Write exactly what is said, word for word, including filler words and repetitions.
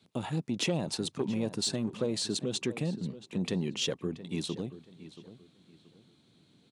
"A happy chance has put me at the same place as Mister Kenton," continued Shepard easily.